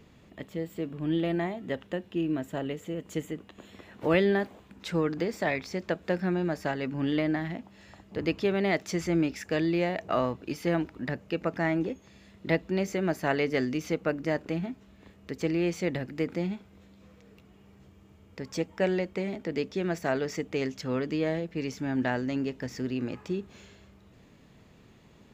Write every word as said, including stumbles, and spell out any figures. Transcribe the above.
अच्छे से भून लेना है जब तक कि मसाले से अच्छे से ऑयल ना छोड़ दे साइड से, तब तक हमें मसाले भून लेना है। तो देखिए मैंने अच्छे से मिक्स कर लिया है और इसे हम ढक के पकाएंगे। ढकने से मसाले जल्दी से पक जाते हैं। तो चलिए इसे ढक देते हैं। तो चेक कर लेते हैं। तो देखिए मसालों से तेल छोड़ दिया है। फिर इसमें हम डाल देंगे कसूरी मेथी।